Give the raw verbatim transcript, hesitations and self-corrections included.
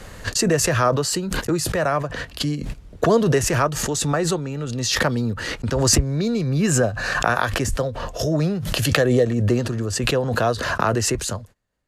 Se desse errado assim, eu esperava que quando desse errado fosse mais ou menos neste caminho. Então você minimiza a, a questão ruim que ficaria ali dentro de você, que é, no caso, a decepção.